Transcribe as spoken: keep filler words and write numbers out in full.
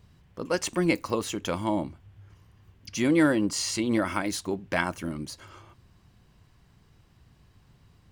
But let's bring it closer to home. Junior and senior high school bathrooms